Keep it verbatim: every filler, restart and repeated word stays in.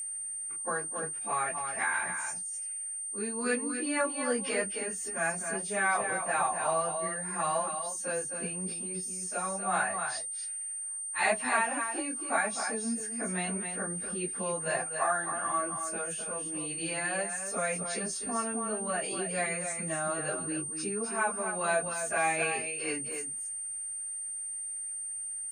support the podcast. We wouldn't be able to get this message out without all of your help, so thank you so much. I've had a few questions come in from people that aren't on social media, so I just wanted to let you guys know that we do have a website. It's